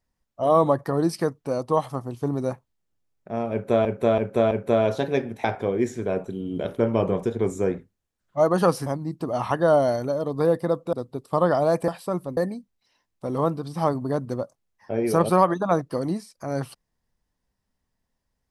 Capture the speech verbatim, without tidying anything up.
اه، ما الكواليس كانت تحفه في الفيلم ده. اه، انت انت انت انت شكلك بتحكي الكواليس بتاعت الافلام بعد ما بتخلص زي. اه يا باشا، اصل الافلام دي بتبقى حاجه لا اراديه كده، بت- بتتفرج عليها تحصل فتاني، فاللي هو انت بتضحك بجد بقى. بس انا ايوه. بصراحه بعيدا عن الكواليس، انا